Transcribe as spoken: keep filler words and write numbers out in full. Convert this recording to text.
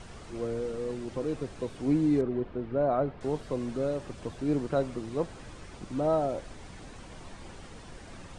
وطريقة التصوير وانت ازاي عايز توصل ده في التصوير بتاعك بالظبط مع